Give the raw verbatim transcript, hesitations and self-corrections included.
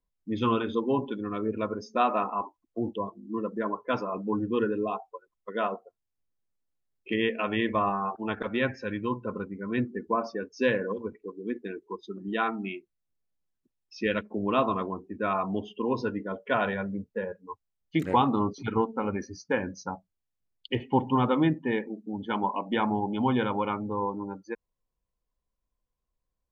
mi sono reso conto di non averla prestata a, appunto, noi l'abbiamo a casa al bollitore dell'acqua, dell'acqua calda, che aveva una capienza ridotta praticamente quasi a zero, perché ovviamente nel corso degli anni si era accumulata una quantità mostruosa di calcare all'interno, fin eh. quando non si è rotta la resistenza. E fortunatamente, diciamo, abbiamo, mia moglie lavorando in un'azienda